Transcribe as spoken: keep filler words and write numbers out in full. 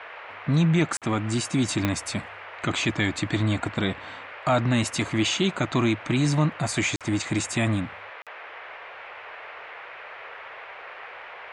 Не бегство от действительности, как считают теперь некоторые, а одна из тех вещей, которые призван осуществить христианин.